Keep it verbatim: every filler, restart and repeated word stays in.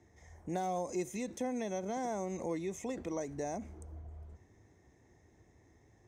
Now, if you turn it around or you flip it like that,